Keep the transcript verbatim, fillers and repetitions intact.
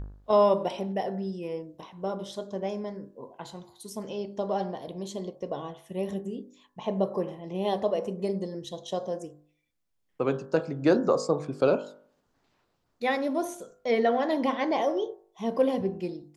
اه بحب قوي، بحبها بالشطة دايما، عشان خصوصا ايه الطبقة المقرمشة اللي بتبقى على الفراخ دي، بحب اكلها، اللي هي طبقة الجلد اللي مشطشطة دي. طب انت بتاكلي الجلد اصلا في الفراخ؟ يعني بص، آه، لو انا جعانة قوي هاكلها بالجلد.